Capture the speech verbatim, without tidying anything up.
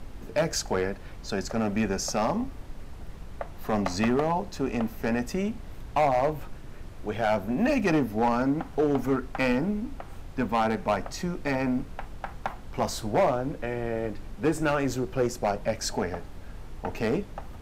x squared. So it's going to be the sum from zero to infinity of, we have negative one over n divided by two n plus one, and this now is replaced by x squared. Okay,